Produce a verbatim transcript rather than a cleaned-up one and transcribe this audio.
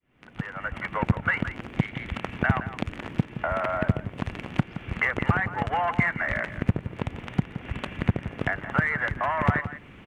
Unless you go for me. Now, uh, if Mike will walk in there and say that, all right,